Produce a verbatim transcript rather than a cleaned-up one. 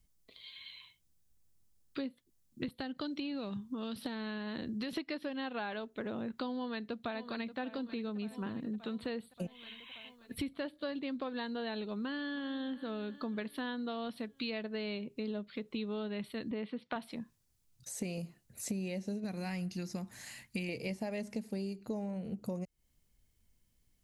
Pues estar contigo, o sea, yo sé que suena raro, pero es como un momento para conectar contigo misma. Entonces, si estás todo el tiempo hablando de algo más o conversando, se pierde el objetivo de ese, de ese espacio. Sí, sí, eso es verdad. Incluso eh, esa vez que fui con, con